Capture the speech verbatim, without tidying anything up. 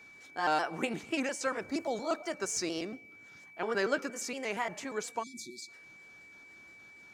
Uh, we need a servant. People looked at the scene, and when they looked at the scene, they had two responses.